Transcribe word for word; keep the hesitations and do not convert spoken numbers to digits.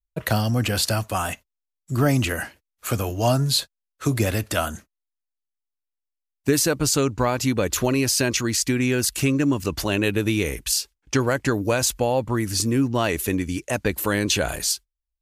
dot com or just stop by. Grainger, for the ones who get it done. This episode brought to you by twentieth Century Studios' Kingdom of the Planet of the Apes. Director Wes Ball breathes new life into the epic franchise.